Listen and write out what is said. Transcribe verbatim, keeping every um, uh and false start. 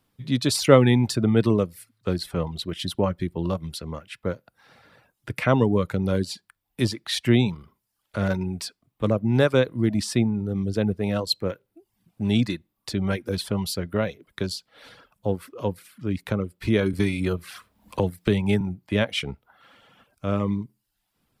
You're just thrown into the middle of those films, which is why people love them so much. But the camera work on those is extreme. And but I've never really seen them as anything else but needed to make those films so great because of of the kind of P O V of of being in the action. Um,